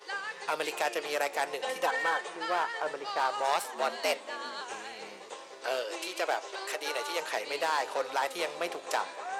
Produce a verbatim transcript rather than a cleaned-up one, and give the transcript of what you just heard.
อเมริกาจะมีรายการหนึ่งที่ดังมากชื่อว่าอเมริกา Most Wanted เออที่จะแบบคดีไหนที่ยังไขไม่ได้คนร้ายที่ยังไม่ถูกจับ